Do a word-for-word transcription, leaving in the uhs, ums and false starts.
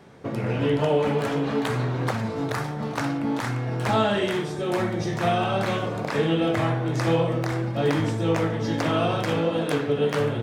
Early home. I used to work in Chicago in an apartment store. I used to work in Chicago and live with a